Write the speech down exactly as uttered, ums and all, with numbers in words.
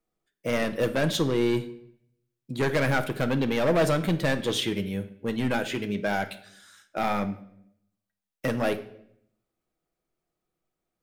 And eventually you're going to have to come into me. Otherwise I'm content just shooting you when you're not shooting me back. Um, and like,